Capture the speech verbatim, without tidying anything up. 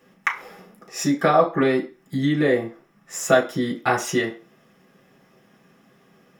Sikaukle yile saki asie.